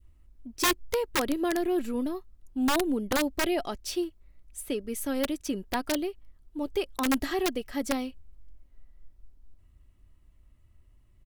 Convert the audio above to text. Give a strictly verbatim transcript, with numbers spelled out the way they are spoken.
ଯେତେ ପରିମାଣର ଋଣ ମୋ ମୁଣ୍ଡ ଉପରେ ଅଛି, ସେ ବିଷୟରେ ଚିନ୍ତା କଲେ ମୋତେ ଅନ୍ଧାର ଦେଖାଯାଏ।